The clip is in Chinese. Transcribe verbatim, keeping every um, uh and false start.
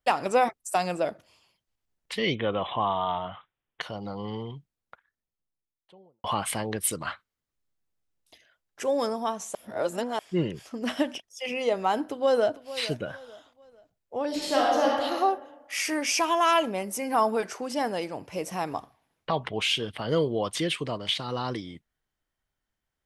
两个字儿，三个字儿。这个的话，可能中文的话三个字吧。中文的话，三个字啊，嗯，那这其实也蛮多的。是的，我想想，它是沙拉里面经常会出现的一种配菜吗？倒不是，反正我接触到的沙拉里